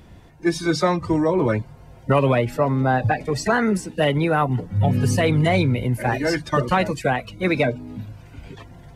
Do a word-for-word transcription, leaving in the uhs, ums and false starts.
This is a song called Roll Away. Roll Away from uh, Backdoor Slams, their new album of the same name, in fact. The title track. Here we go.